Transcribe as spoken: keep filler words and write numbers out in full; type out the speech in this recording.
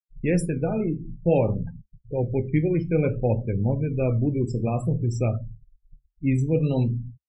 jeste da li form kao počivalište lepote može da bude u saglasnosti sa izvornom